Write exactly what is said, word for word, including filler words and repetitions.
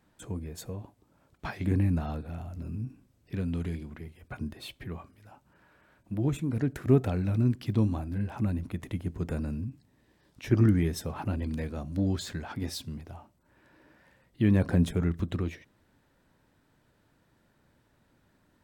속에서 발견해 나아가는 이런 노력이 우리에게 반드시 필요합니다. 무엇인가를 들어달라는 기도만을 하나님께 드리기보다는 주를 위해서 하나님 내가 무엇을 하겠습니다. 연약한 저를 붙들어 주시옵소서.